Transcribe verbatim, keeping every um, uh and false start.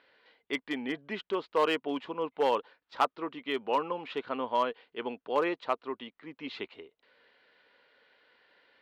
একটি নির্দিষ্ট স্তরে পৌঁছানোর পর ছাত্রটিকে বর্ণম শেখানো হয় এবং পরে ছাত্রটি কৃতি শেখে।